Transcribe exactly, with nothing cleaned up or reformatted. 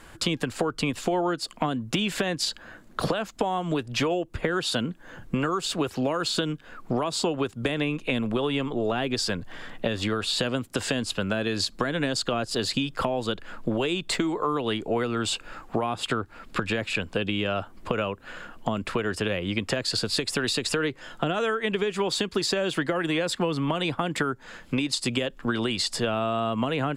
thirteenth and fourteenth forwards. On defense, Clefbaum with Joel Pearson, Nurse with Larson, Russell with Benning, and William Lagesson as your seventh defenseman. That is Brendan Escott's, as he calls it, way too early Oilers roster projection that he uh, put out on Twitter today. You can text us at six thirty, six thirty. Another individual simply says regarding the Eskimos, Money Hunter needs to get released. Uh, Money Hunter